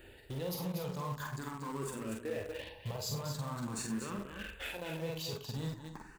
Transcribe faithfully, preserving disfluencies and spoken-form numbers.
이 년 삼 개월 동안 간절한祷告을 전할 때 말씀만 전하는 것이 아니라 하나님의 기적들이